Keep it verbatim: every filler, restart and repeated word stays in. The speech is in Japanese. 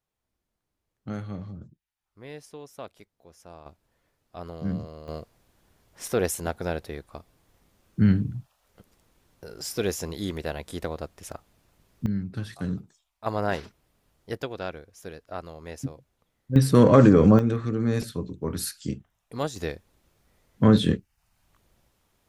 はいはいはい。瞑想さ、結構さ、あうん。のーストレスなくなるというか、うん。ストレスにいいみたいなの聞いたことあってさ、うん。確かに。あんまない？やったことあるストレ、あの、瞑想？瞑想あるよ。マインドフル瞑想とか俺好き。マジで？マジ。